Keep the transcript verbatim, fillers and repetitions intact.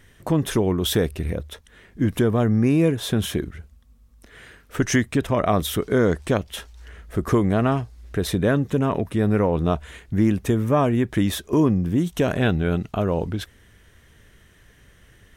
kontroll och säkerhet, utövar mer censur. Förtrycket har alltså ökat, för kungarna, presidenterna och generalerna vill till varje pris undvika ännu en arabisk